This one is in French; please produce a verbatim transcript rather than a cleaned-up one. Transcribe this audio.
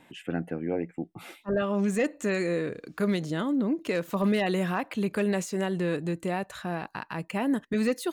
je fais l'interview avec vous. Alors, vous êtes euh, comédien, donc, formé à l'E R A C, l'École nationale de, de théâtre à, à Cannes, mais vous êtes surtout